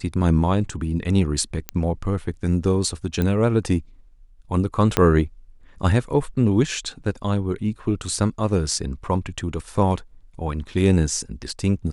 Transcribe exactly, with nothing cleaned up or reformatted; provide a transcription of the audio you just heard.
did my mind to be in any respect more perfect than those of the generality. On the contrary, I have often wished that I were equal to some others in promptitude of thought, or in clearness and distinctness